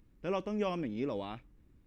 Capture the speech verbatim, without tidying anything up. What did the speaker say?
แล้วเราต้องยอมอย่างนี้เหรอวะ